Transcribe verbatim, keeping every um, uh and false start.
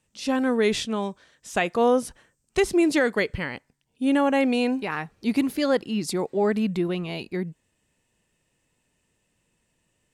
generational cycles, this means you're a great parent. You know what I mean? Yeah. You can feel at ease. You're already doing it. You're